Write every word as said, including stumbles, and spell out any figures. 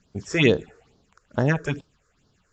You see it. I have to